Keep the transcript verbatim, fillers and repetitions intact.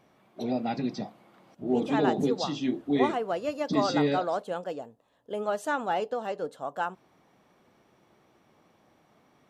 我要拿這個獎。我覺得我會繼續為這些。我係唯一一個能夠攞獎嘅人，另外三位都喺度坐監。